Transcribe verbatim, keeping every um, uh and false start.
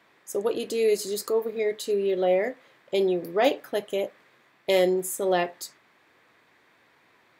So what you do is you just go over here to your layer and you right click it and select